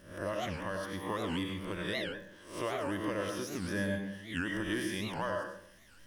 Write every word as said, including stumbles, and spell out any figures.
Russian parts before we even put it in. So after we put our systems in, reproducing parts,